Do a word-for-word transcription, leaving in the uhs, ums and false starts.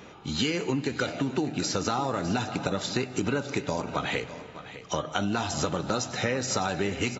ये उनके करतूतों की सजा और अल्लाह की तरफ से इबरत के तौर पर है, और अल्लाह जबरदस्त है साहिब हिकमत।